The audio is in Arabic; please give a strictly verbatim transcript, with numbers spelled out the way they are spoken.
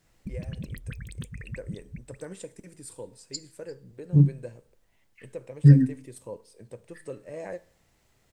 يعني انت انت يعني انت بتعملش اكتيفيتيز خالص، هي دي الفرق بينها وبين دهب. انت ما بتعملش مم. اكتيفيتيز خالص، انت بتفضل قاعد